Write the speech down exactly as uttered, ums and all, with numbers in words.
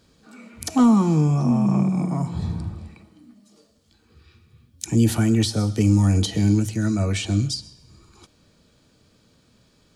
Oh. And you find yourself being more in tune with your emotions.